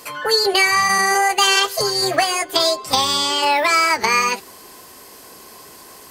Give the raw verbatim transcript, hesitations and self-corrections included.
We know that He will take care of us.